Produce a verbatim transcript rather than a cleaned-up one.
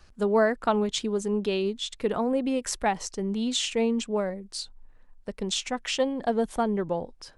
The work on which he was engaged could only be expressed in these strange words: the construction of a thunderbolt.